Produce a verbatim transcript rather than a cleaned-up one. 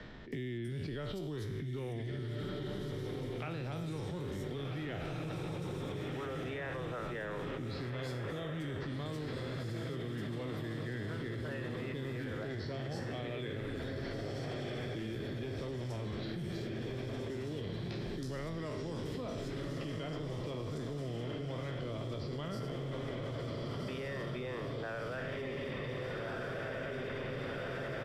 Eh, en este caso, pues, don Alejandro Jorge, buenos días. Buenos días, don Santiago. Estimado Cami, estimado, es lo habitual que, que, que, que, que nos expresamos a la letra. Ya está uno más. Pero bueno, guardando la forma, ¿qué tal cómo está, cómo, cómo arranca la semana? Bien, bien, la verdad que